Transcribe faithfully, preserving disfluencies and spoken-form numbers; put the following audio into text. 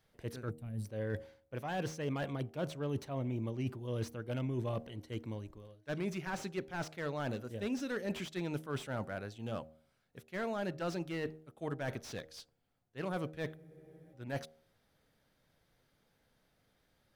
Pittsburgh ties there. But if I had to say, my, my gut's really telling me Malik Willis, they're going to move up and take Malik Willis. That means he has to get past Carolina. The yeah. things that are interesting in the first round, Brad, as you know, if Carolina doesn't get a quarterback at six, they don't have a pick the next